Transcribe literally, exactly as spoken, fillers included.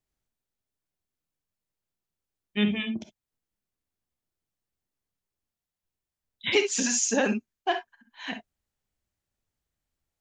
嗯哼。一直升。